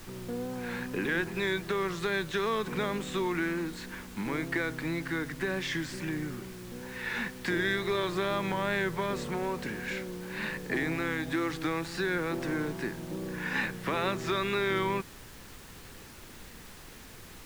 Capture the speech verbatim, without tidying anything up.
Летний дождь зайдет к нам с улиц, мы как никогда счастливы. Ты в глаза мои посмотришь и найдешь там все ответы. Пацаны